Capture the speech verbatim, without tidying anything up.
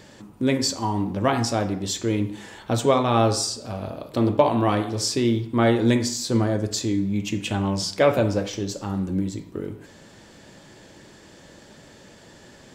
Links on the right hand side of your screen, as well as uh, on the bottom right, you'll see my links to my other two YouTube channels, Gareth Evans Extras and The Music Brew.